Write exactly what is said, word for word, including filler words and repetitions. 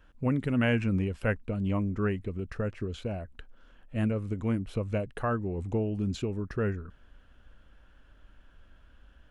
One can imagine the effect on young Drake of the treacherous act, and of the glimpse of that cargo of gold and silver treasure.